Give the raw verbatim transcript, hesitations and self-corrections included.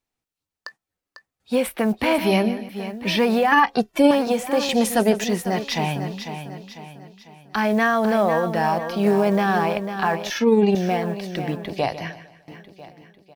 Jestem pewien, że ja i Ty jesteśmy sobie przeznaczeni. I now know that you and I are truly meant to be together.